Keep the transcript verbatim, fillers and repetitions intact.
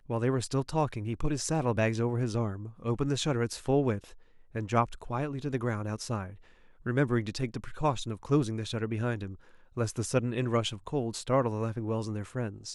While they were still talking, he put his saddlebags over his arm, opened the shutter its full width, and dropped quietly to the ground outside, remembering to take the precaution of closing the shutter behind him, lest the sudden inrush of cold startle the Leffingwells and their friends.